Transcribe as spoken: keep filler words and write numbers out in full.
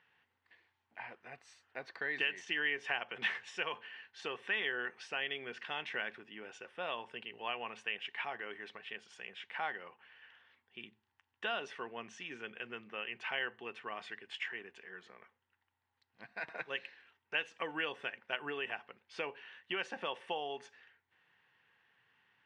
Uh, that's that's crazy. Dead serious happened. So so Thayer signing this contract with U S F L, thinking, well, I want to stay in Chicago. Here's my chance to stay in Chicago. He does for one season, and then the entire Blitz roster gets traded to Arizona. Like, that's a real thing. That really happened. So U S F L folds.